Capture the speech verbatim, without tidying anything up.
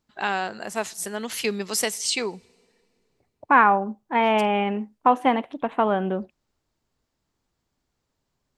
a- essa cena no filme. Você assistiu? Qual? É, Qual cena que tu tá falando?